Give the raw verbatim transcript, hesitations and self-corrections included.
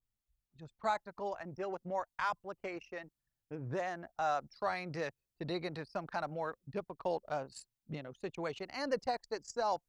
just practical and deal with more application than uh, trying to, to dig into some kind of more difficult uh, you know, situation. And the text itself